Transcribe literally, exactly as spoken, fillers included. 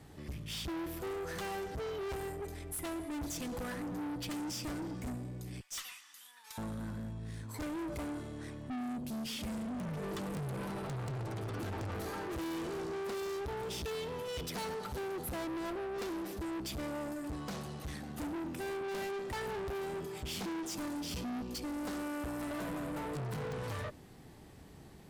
是否还依然在门前挂着香灯，牵我回到你的身边。你是一场空在梦里浮沉，不敢问当年是假是真。